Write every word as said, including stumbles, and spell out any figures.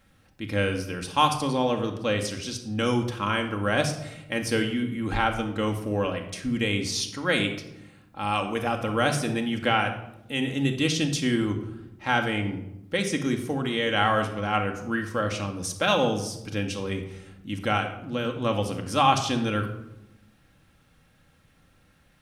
because there's hostels all over the place. There's just no time to rest. And so you, you have them go for like two days straight uh, without the rest. And then you've got, in, in addition to having basically forty-eight hours without a refresh on the spells, potentially, you've got le- levels of exhaustion that are